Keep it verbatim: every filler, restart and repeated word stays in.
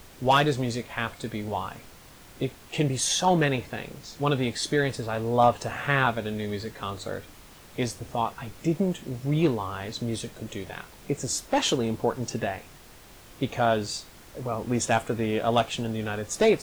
Why does music have to be why? It can be so many things. One of the experiences I love to have at a new music concert is the thought, I didn't realize music could do that. It's especially important today because, well, at least after the election in the United States,